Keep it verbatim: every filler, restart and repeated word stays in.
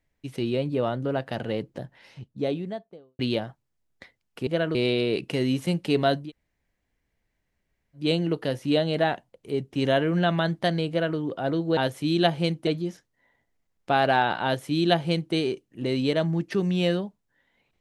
y seguían llevando la carreta. Y hay una teoría que, era lo que, que dicen que más bien, bien lo que hacían era eh, tirar una manta negra a los, a los huevos. Así la gente allí, para así la gente le diera mucho miedo